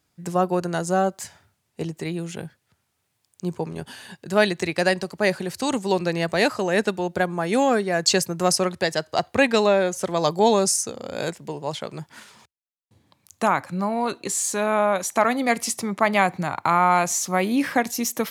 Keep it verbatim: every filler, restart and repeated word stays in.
два года назад, или три уже, не помню, два или три, когда они только поехали в тур, в Лондоне я поехала, это было прям мое, я, честно, два сорок пять от, отпрыгала, сорвала голос, это было волшебно. Так, ну, с сторонними артистами понятно, а своих артистов